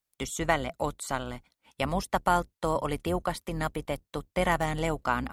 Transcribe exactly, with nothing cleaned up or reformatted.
syvälle otsalle ja musta palttoo oli tiukasti napitettu terävään leukaan